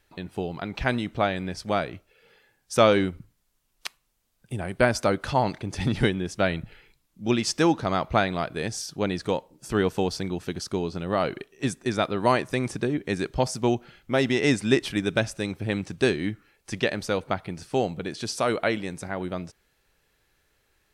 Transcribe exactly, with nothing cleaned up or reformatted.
in form, and can you play in this way? So, you know, Bairstow can't continue in this vein. Will he still come out playing like this when he's got three or four single-figure scores in a row? Is is that the right thing to do? Is it possible? Maybe it is literally the best thing for him to do to get himself back into form, but it's just so alien to how we've understood.